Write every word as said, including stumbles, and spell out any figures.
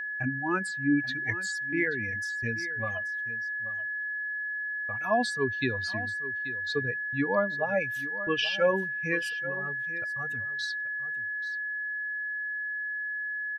and wants you to experience His love. God also heals you so that your life will show His love to others.